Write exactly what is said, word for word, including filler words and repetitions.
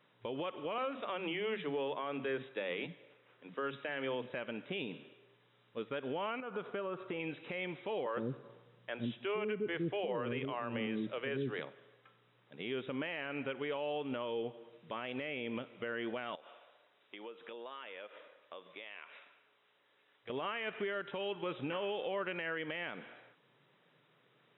But what was unusual on this day, in First Samuel seventeen, was that one of the Philistines came forth and stood before the armies of Israel. And he was a man that we all know by name very well. He was Goliath of Gath. Goliath, we are told, was no ordinary man.